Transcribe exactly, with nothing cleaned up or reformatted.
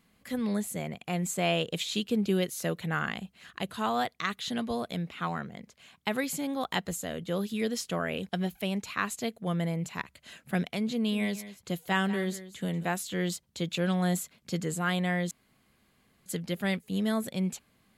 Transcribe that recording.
can listen and say, if she can do it, so can I. I call it actionable empowerment. Every single episode, you'll hear the story of a fantastic woman in tech, from engineers, engineers to founders, founders to investors to journalists to designers, of different females in tech